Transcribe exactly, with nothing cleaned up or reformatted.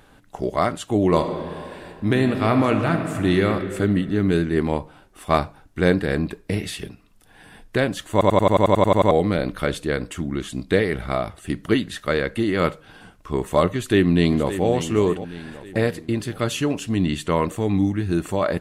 koranskoler, men rammer langt flere familiemedlemmer fra blandt andet Asien. Dansk formand Kristian Thulesen Dahl har febrilsk reageret på folkestemningen og foreslået, at integrationsministeren får mulighed for at